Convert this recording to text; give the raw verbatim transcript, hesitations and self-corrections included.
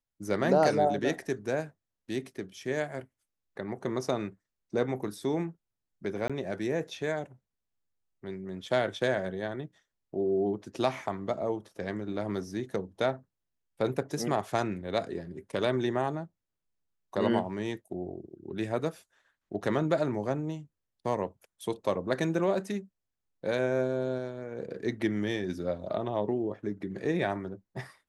زمان لا كان اللي لا لا. بيكتب ده بيكتب شعر. كان ممكن مثلا تلاقي أم كلثوم بتغني أبيات شعر من من شاعر شاعر يعني، وتتلحن بقى وتتعمل لها مزيكا وبتاع. فأنت مم. بتسمع فن، لا يعني الكلام ليه معنى، كلام مم. عميق و... وليه هدف. وكمان بقى المغني طرب، صوت طرب. لكن دلوقتي آه الجميزة، أنا هروح للجميزة، إيه يا عم ده؟